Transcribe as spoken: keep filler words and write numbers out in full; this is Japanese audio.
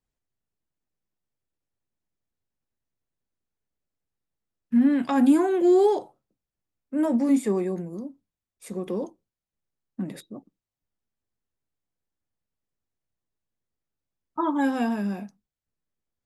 うん、あ、日本語の文章を読む仕事なんですか？あ、はいはいはいはい。